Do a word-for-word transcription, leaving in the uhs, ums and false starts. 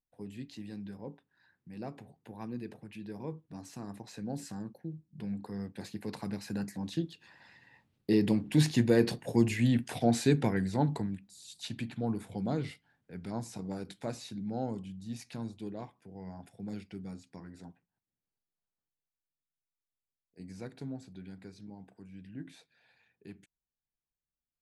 produits qui viennent d'Europe. Mais là, pour, pour ramener des produits d'Europe, ben ça, hein, forcément, ça a un coût. Donc, euh, parce qu'il faut traverser l'Atlantique. Et donc, tout ce qui va être produit français, par exemple, comme typiquement le fromage, eh ben, ça va être facilement euh, du dix quinze dollars pour euh, un fromage de base, par exemple. Exactement, ça devient quasiment un produit de luxe. Et